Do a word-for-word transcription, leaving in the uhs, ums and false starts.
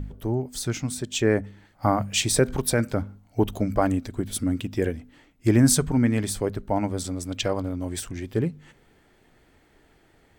всъщност е, че а, шейсет процента от компаниите, които сме анкетирали, или не са променили своите планове за назначаване на нови служители,